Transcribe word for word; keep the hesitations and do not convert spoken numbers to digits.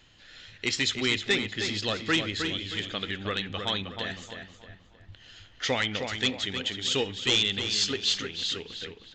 It's this weird it's this thing, because he's like previously, he's just kind of been running behind death, trying not to think too much, and sort of being in his slipstream sort of thing.